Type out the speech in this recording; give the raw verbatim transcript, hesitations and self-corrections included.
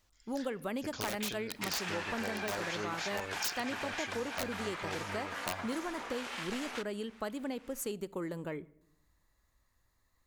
உங்கள் வணிக கடன்கள் மற்றும் ஒப்பந்தங்கள் தொடர்பாக தனிப்பட்ட பொறுப்புறுதியை தவிர்க்க நிறுவனத்தை உரிய துறையில் பதிவிணைப்பு செய்து கொள்ளுங்கள்.